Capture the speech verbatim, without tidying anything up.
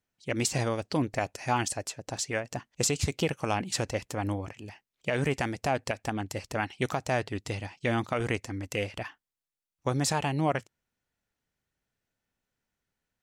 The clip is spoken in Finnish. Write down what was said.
ja missä he voivat tuntea, että he ansaitsevat asioita, ja siksi kirkolla on iso tehtävä nuorille. Ja yritämme täyttää tämän tehtävän, joka täytyy tehdä ja jonka yritämme tehdä. Voimme saada nuoret